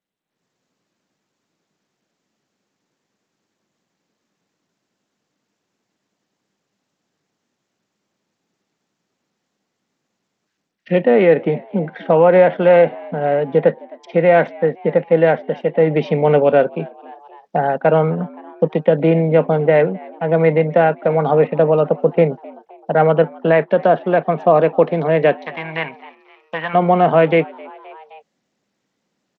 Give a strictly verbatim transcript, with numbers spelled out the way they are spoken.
সেটাই আরকি। উম সবারই আসলে আ যেটা ছেড়ে আসছে, যেটা ফেলে আসছে সেটাই বেশি মনে পড়ে আরকি। আ কারণ প্রতিটা দিন যখন যায়, আগামী দিনটা কেমন হবে সেটা বলা তো কঠিন। আর আমাদের লাইফটা তো আসলে এখন শহরে কঠিন হয়ে যাচ্ছে দিন, দিন। এজন্য মনে হয় যে